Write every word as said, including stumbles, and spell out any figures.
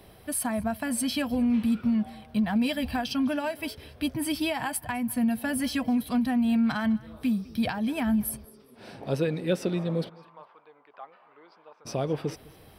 Cyberversicherungen bieten. In Amerika schon geläufig, bieten sie hier erst einzelne Versicherungsunternehmen an, wie die Allianz. Also in erster Linie muss man sich mal von dem Gedanken lösen, dass Cyberversicherung